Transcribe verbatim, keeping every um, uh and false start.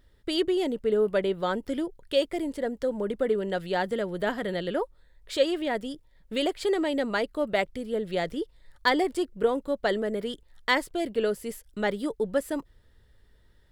PB అని పిలువబడే వాంతులు, కేకరించడంతో ముడిపడి ఉన్న వ్యాధుల ఉదాహరణలలో క్షయవ్యాధి, విలక్షణమైన మైకోబాక్టీరియల్ వ్యాధి, అలెర్జిక్ బ్రోంకోపల్మనరీ ఆస్పెర్గిలోసిస్ మరియు ఉబ్బసం.